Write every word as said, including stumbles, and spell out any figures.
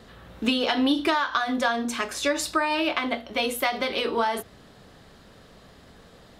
the Amika Undone Texture Spray, and they said that it was